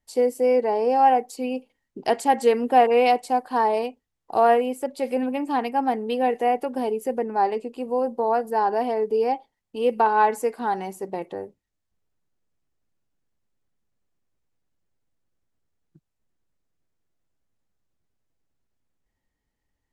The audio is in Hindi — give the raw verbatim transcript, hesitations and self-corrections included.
अच्छे से रहे और अच्छी अच्छा जिम करे, अच्छा खाए। और ये सब चिकन विकन खाने का मन भी करता है तो घर ही से बनवा ले, क्योंकि वो बहुत ज्यादा हेल्दी है ये बाहर से खाने से बेटर।